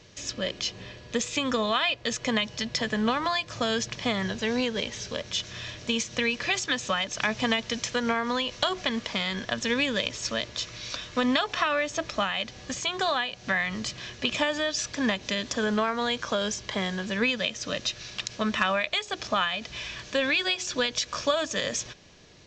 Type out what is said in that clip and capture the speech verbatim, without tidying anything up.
switch. The single light is connected to the normally closed pin of the relay switch. These three Christmas lights are connected to the normally open pin of the relay switch. When no power is applied, the single light burns because it is connected to the normally closed pin of the relay switch. When power is applied, the relay switch closes